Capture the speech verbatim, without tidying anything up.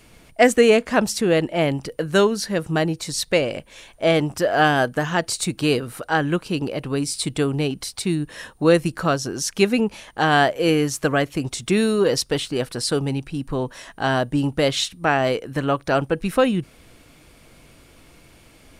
As the year comes to an end, those who have money to spare and uh, the heart to give are looking at ways to donate to worthy causes. Giving uh, is the right thing to do, especially after so many people uh, being bashed by the lockdown. But before you